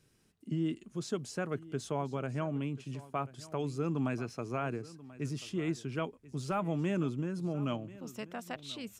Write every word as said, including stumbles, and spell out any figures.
E você observa que o pessoal agora realmente, de fato, está usando mais essas áreas? Existia isso? Já usavam menos mesmo ou não? Você está certíssimo.